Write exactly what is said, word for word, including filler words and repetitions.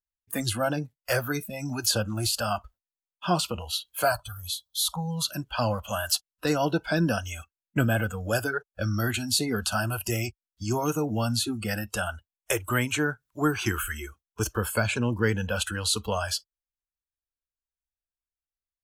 things running, everything would suddenly stop. Hospitals, factories, schools, and power plants, they all depend on you. No matter the weather, emergency, or time of day, you're the ones who get it done. At Grainger, we're here for you with professional-grade industrial supplies.